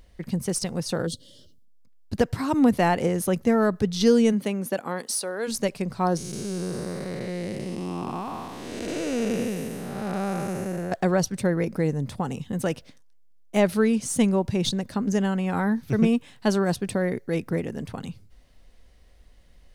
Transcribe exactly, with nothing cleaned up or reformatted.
consistent with S I R S. But the problem with that is like there are a bajillion things that aren't S I R S that can cause a respiratory rate greater than twenty. And it's like every single patient that comes in on E R for me has a respiratory rate greater than twenty.